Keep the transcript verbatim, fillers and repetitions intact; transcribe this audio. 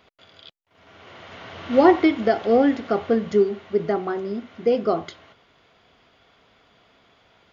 What did the old couple do with the money they got?